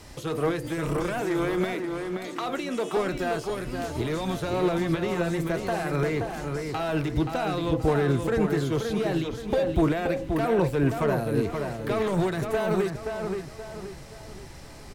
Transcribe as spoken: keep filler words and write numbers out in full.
A través de Radio M, abriendo puertas, y le vamos a dar la bienvenida en esta tarde al diputado por el Frente Social y Popular, Carlos del Frade. Carlos, buenas tardes.